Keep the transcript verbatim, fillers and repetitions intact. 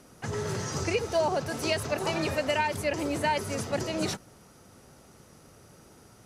Крім того, тут є спортивні федерації, організації, спортивні школи.